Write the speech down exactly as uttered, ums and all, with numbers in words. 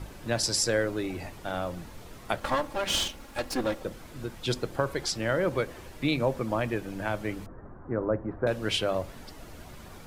necessarily um, accomplish, I'd say like the, the just the perfect scenario, but being open-minded and having, you know, like you said, Rochelle,